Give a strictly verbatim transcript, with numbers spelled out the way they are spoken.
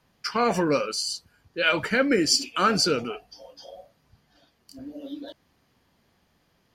Travelers, the alchemist answered.